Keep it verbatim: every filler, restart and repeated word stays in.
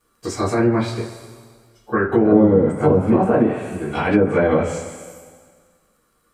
刺さりまして、これごほん、そうまさにありがとうございます。